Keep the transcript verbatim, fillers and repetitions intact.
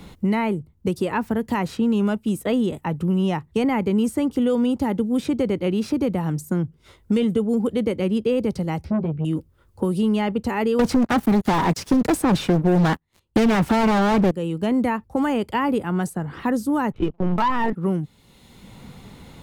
Nile da ke Afirka shi ne mafi tsayi a duniya, yana da nisan kilomita dubu shida da ɗari shida da hamsin, mil dubu huɗu da ɗari ɗaya da talatin da biyu. Kogin ya bi ta arewacin Afirka a cikin ƙasashe goma. Yana farawa daga Uganda kuma ya ƙare a Masar har zuwa tekun Bahar Rum.